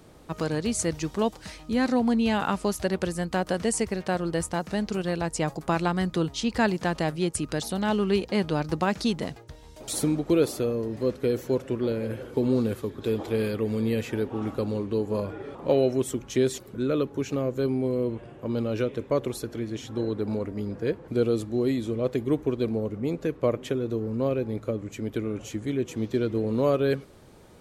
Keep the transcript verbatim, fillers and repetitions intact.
Apărării Sergiu Plop, iar România a fost reprezentată de secretarul de stat pentru relația cu Parlamentul și calitatea vieții personalului Eduard Bachide. Sunt bucuros să văd că eforturile comune făcute între România și Republica Moldova au avut succes. La Lăpușna avem amenajate patru sute treizeci și două de morminte de război izolate, grupuri de morminte, parcele de onoare din cadrul cimitirilor civile, cimitire de onoare.